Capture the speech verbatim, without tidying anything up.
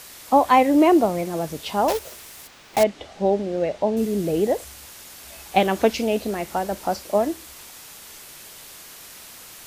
Oh, I remember when I was a child, at home we were only ladies, and unfortunately my father passed on.